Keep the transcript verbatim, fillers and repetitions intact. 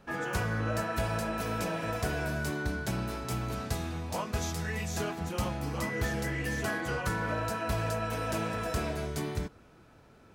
On the streets of Dublin.